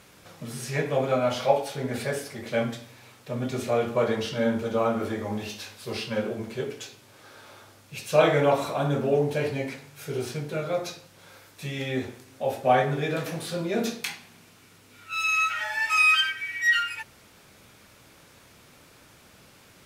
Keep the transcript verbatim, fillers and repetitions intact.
Und es ist hier hinten auch mit einer Schraubzwinge festgeklemmt, damit es halt bei den schnellen Pedalenbewegungen nicht so schnell umkippt. Ich zeige noch eine Bogentechnik für das Hinterrad, die auf beiden Rädern funktioniert.